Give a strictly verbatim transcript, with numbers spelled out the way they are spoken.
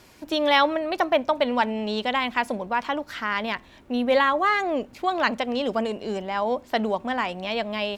จริงแล้วมันไม่จำเป็นต้องเป็นวันนี้ก็ได้นะคะสมมติว่าถ้าลูกค้าเนี่ยมีเวลาว่างช่วงหลังจากนี้หรือวันอื่นๆแล้วสะดวกเมื่อไหร่อย่างเงี้ยยังไง